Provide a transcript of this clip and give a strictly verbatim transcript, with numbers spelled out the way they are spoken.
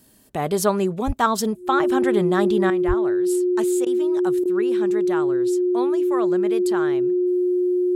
Bed is only one thousand five hundred ninety-nine dollars, a saving of three hundred dollars, only for a limited time.